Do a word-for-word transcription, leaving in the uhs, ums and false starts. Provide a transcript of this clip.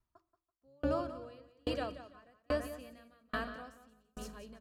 Polo royalty र भारतीय सेनामा मात्र सीमित छैन।